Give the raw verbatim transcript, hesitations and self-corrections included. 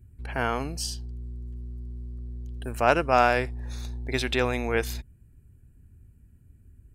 pounds divided by, because we're dealing with